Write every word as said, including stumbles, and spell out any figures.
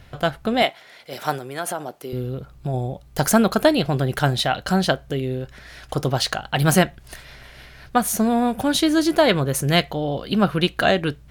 方含め、えー、ファンの皆様っていう、もうたくさんの方に本当に感謝、感謝という言葉しかありません。まあ、その今シーズン自体もですね、こう、今振り返る